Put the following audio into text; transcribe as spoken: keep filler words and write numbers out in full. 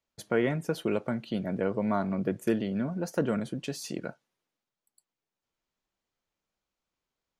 Esperienza sulla panchina del Romano De Zelino la stagione successiva.